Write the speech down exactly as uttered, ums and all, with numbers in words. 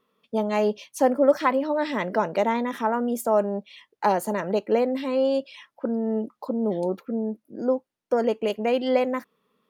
ยังไงเชิญคุณลูกค้าที่ห้องอาหารก่อนก็ได้นะคะเรามีโซนเอ่อสนามเด็กเล่นให้คุณคุณหนูคุณลูกตัวเล็กๆได้เล่นนะ